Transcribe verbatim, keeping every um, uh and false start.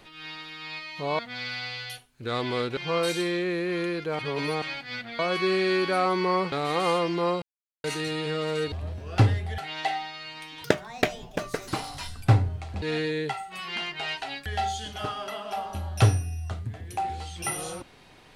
Rama Hare Rama Hare Rama Rama Hare Hare Hare